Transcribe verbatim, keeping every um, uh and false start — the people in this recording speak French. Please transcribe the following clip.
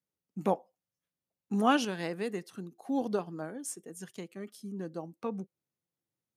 Bon, moi, je rêvais d'être une court dormeuse, c'est-à-dire quelqu'un qui ne dorme pas beaucoup.